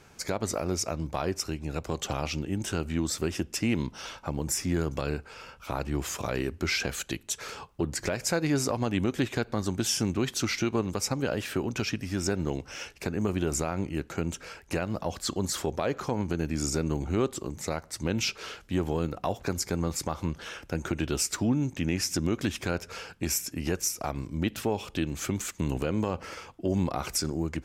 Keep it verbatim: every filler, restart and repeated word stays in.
Was gab es alles an Beiträgen, Reportagen, Interviews? Welche Themen haben uns hier bei Radio Frei beschäftigt? Und gleichzeitig ist es auch mal die Möglichkeit, mal so ein bisschen durchzustöbern, was haben wir eigentlich für unterschiedliche Sendungen? Ich kann immer wieder sagen, ihr könnt gerne auch zu uns vorbeikommen, wenn ihr diese Sendung hört und sagt, Mensch, wir wollen auch ganz gerne was machen, dann könnt ihr das tun. Die nächste Möglichkeit ist jetzt am Mittwoch, den fünften November um achtzehn Uhr gibt